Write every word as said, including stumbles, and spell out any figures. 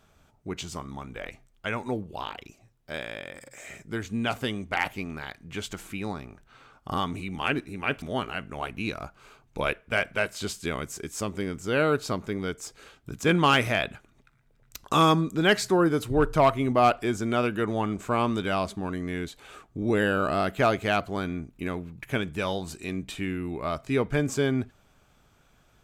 which is on Monday. I don't know why. Uh, there's nothing backing that, just a feeling. Um, he might he might have won. I have no idea, but that that's just, you know, it's it's something that's there. It's something that's that's in my head. Um, the next story that's worth talking about is another good one from the Dallas Morning News, where uh, Callie Kaplan, you know, kind of delves into uh, Theo Pinson.